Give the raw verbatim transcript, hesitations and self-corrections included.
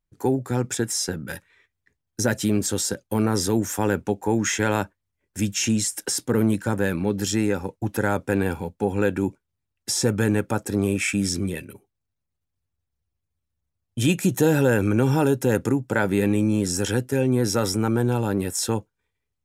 Koukal před sebe, zatímco se ona zoufale pokoušela vyčíst z pronikavé modři jeho utrápeného pohledu sebe nepatrnější změnu. Díky téhle mnohaleté průpravě nyní zřetelně zaznamenala něco,